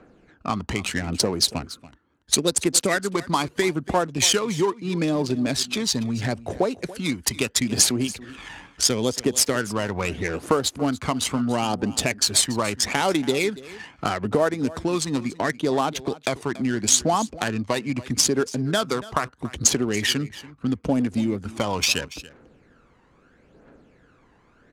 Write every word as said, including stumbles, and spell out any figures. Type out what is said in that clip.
on the Patreon. It's always fun. So let's get started with my favorite part of the show, your emails and messages, and we have quite a few to get to this week. So let's get started right away here. First one comes from Rob in Texas, who writes, "Howdy, Dave. Uh, regarding the closing of the archaeological effort near the swamp, I'd invite you to consider another practical consideration from the point of view of the fellowship.